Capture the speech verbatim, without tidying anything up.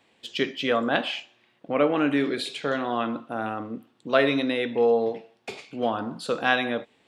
G L Mesh. And what I want to do is turn on um, lighting enable one, so adding a